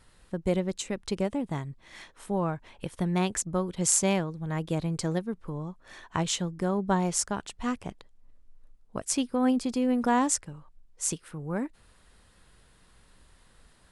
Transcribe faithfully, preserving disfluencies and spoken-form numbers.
A bit of a trip together then, for if the Manx boat has sailed when I get into Liverpool, I shall go by a Scotch packet. What's he going to do in Glasgow? Seek for work?